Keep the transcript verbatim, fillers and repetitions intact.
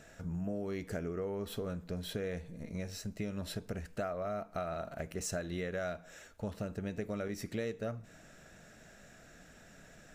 muy caluroso, entonces en ese sentido no se prestaba a, a que saliera constantemente con la bicicleta.